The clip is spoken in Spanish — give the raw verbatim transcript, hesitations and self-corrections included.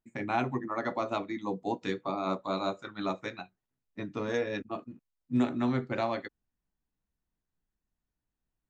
cenar porque no era capaz de abrir los botes pa- para hacerme la cena. Entonces, no, no, no me esperaba que